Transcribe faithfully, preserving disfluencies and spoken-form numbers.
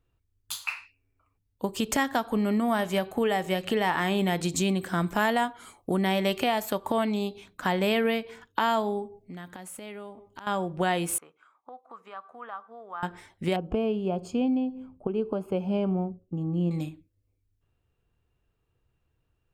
Ukitaka kununua vyakula vya kila aina jijini Kampala, unaelekea sokoni Kalere au Nakasero au Bwaise. Huku vyakula huwa vya bei ya chini kuliko sehemu nyingine.